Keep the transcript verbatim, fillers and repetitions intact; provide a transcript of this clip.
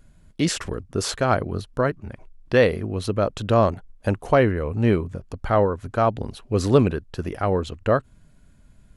Eastward the sky was brightening. Day was about to dawn, and Kwairyō knew that the power of the goblins was limited to the hours of dark.